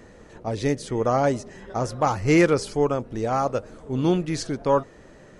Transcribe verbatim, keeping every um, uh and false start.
agentes rurais, as barreiras foram ampliadas, o número de escritórios